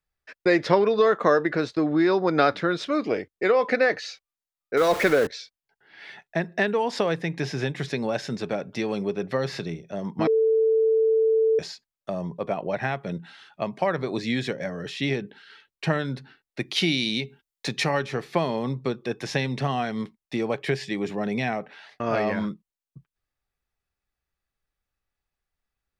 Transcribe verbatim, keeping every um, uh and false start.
They totaled our car because the wheel would not turn smoothly. It all connects. It all connects. And and also, I think this is interesting lessons about dealing with adversity. Um, my um, about what happened. Um, part of it was user error. She had turned the key to charge her phone, but at the same time, the electricity was running out. Oh, um, yeah.